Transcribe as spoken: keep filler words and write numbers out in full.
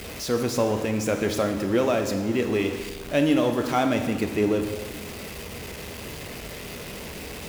surface level things that they're starting to realize immediately. And, you know, over time, I think if they live